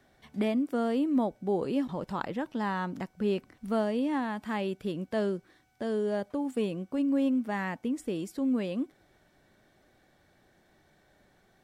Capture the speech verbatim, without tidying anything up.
đến với một buổi hội thoại rất là đặc biệt với thầy Thiện Từ từ Tu viện Quy Nguyên và tiến sĩ Xuân Nguyễn.